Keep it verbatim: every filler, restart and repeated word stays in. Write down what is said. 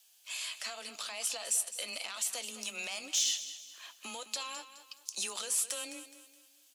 Caroline Preisler ist in erster Linie Mensch, Mutter, Juristin,